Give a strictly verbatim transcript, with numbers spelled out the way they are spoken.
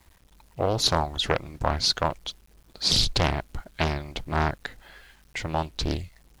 All songs written by Scott Stapp and Mark Tremonti.